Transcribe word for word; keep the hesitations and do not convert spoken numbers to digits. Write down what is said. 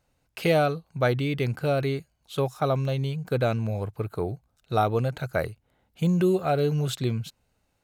ख्याल बायदि देंखोआरि जखालामनायनि गोदान महरफोरखौ लाबोनो थाखाय हिन्दु आरो मुस्लिम